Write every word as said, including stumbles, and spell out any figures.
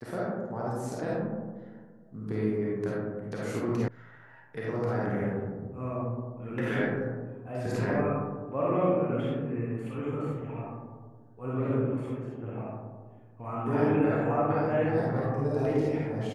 اتفاق معاهدة السلام ب... ده, ده بشروط يعني إضافة عمرية. اتحاد. ايوه، اللي اتحاد. هو بره رشيد اسرائيل خلصت الحرب، ولا بيقول لك المقصود باسم الحرب. هو عندهم ما, يقول لك ما, الحرب ما, انتهت ما, ما انت ده تاريخ ماشي.